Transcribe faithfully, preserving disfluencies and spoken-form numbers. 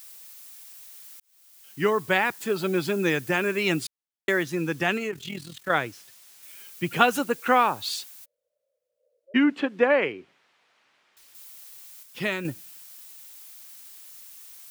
Your baptism is in the identity and is in the identity of Jesus Christ. Because of the cross, you today can